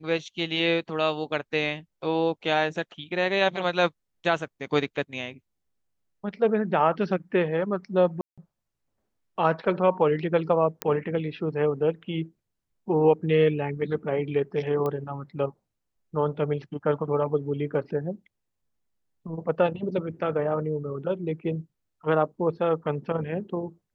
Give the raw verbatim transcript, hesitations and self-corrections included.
Veg के लिए थोड़ा वो करते हैं, तो क्या ऐसा ठीक रहेगा या फिर मतलब जा सकते हैं, कोई दिक्कत नहीं आएगी? मतलब ऐसे जा तो सकते हैं, मतलब आजकल थोड़ा पॉलिटिकल का, वहाँ पॉलिटिकल इश्यूज है उधर कि वो अपने लैंग्वेज में प्राइड लेते हैं और है ना, मतलब नॉन तमिल स्पीकर को थोड़ा बहुत बुली करते हैं। तो पता नहीं, मतलब इतना गया नहीं हूँ मैं उधर, लेकिन अगर आपको ऐसा कंसर्न है तो